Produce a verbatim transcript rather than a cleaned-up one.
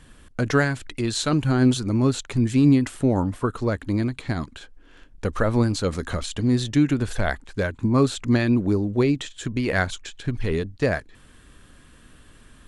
A draft is sometimes the most convenient form for collecting an account. The prevalence of the custom is due to the fact that most men will wait to be asked to pay a debt.